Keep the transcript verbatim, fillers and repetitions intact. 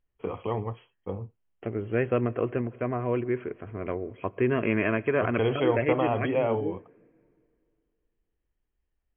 في افلامه بس، فاهم؟ طب ازاي؟ طب ما انت قلت المجتمع هو اللي بيفرق، فاحنا لو حطينا يعني انا ما كده انا بتكلمش في بحاول اهز مجتمع، معاك بيئة الموضوع. او